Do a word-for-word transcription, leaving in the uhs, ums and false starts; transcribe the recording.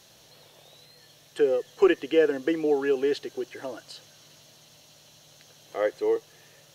to put it together and be more realistic with your hunts. All right, Thor.